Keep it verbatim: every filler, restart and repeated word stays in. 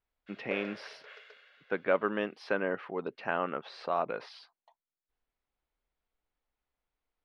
Contains the government center for the town of Sodus.